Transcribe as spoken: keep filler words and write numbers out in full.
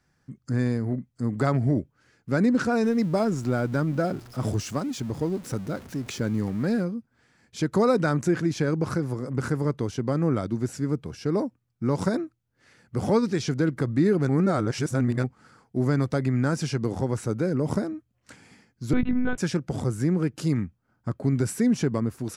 הוא, הוא גם הוא. ואני בכלל אינני בז לאדם דל. החושבני שבכל זאת צדקתי כשאני אומר שכל אדם צריך להישאר בחבר... בחברתו שבה נולד ובסביבתו שלו. לא כן? בכל זאת יש הבדל כביר בין מונה לשסן מיגן ובין אותה גימנסיה שברחוב השדה, לא כן? זוהי גימנסיה של פוחזים ריקים. הקונדסים שבה מפורסמים